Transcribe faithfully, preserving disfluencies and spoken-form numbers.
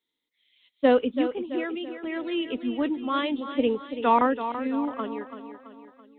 So if you can hear me clearly, if you wouldn't mind just hitting star two on your